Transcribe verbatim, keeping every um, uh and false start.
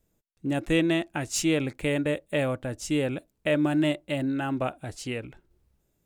Nyathine achiel kende e ot achiel ema ne en namba achiel.